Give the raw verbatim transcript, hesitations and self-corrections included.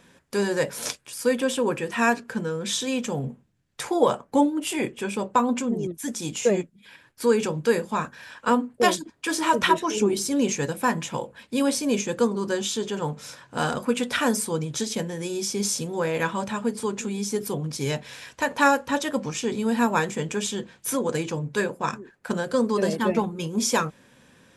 对对对，所以就是我觉得它可能是一种 tool 工具，就是说帮助你嗯，自己对去做一种对话啊，但是对，就是它自它不属于己处理。心理学的范畴，因为心理学更多的是这种呃会去探索你之前的那一些行为，然后他会做出一些总结，它它它这个不是，因为它完全就是自我的一种对话，可能更多的像这种冥想。